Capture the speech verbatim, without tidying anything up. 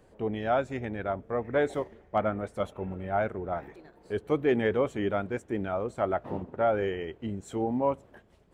oportunidades y generar progreso para nuestras comunidades rurales. Estos dineros irán destinados a la compra de insumos